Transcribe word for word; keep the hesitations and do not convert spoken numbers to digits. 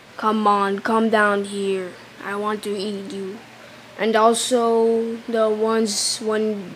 Come on, come down here. I want to eat you. And also the ones when